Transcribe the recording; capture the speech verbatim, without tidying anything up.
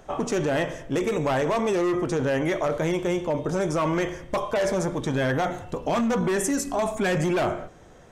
पूछे जाएं, लेकिन वाइवा में जरूर पूछे जाएंगे और कहीं कहीं कंपटीशन एग्जाम में पक्का इसमें से पूछा जाएगा। तो on the basis of flagella,